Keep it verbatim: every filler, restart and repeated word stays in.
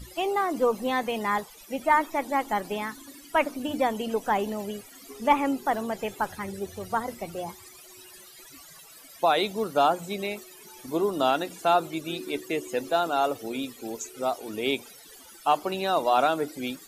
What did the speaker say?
इन्हां जोगियां दे नाल विचार चर्चा करदियां भटकदी जांदी लुकाई नूं भी वहम भरम अते पखंड विचों बाहर कढिया। भाई गुरदास जी ने गुरु नानक साहब जी की इत्थे सिद्धां नाल होई गोष्ठ का उल्लेख अपनियां वारां विच भी